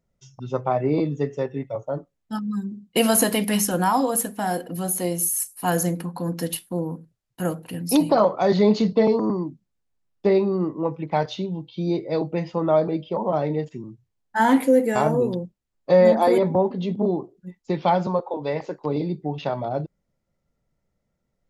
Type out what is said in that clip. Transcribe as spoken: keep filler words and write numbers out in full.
dos aparelhos, etc e tal, sabe? Uhum. E você tem personal ou você fa- vocês fazem por conta, tipo, própria? Não sei. Então, a gente tem, tem um aplicativo que é o personal é meio que online, assim, Ah, que sabe? legal. É, Não aí é conheço. bom que, tipo, você faz uma conversa com ele por chamada,